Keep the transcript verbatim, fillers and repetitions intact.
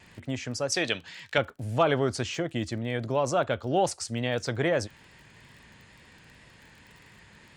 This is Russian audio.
к нищим соседям, как вваливаются щеки и темнеют глаза, как лоск сменяется грязью.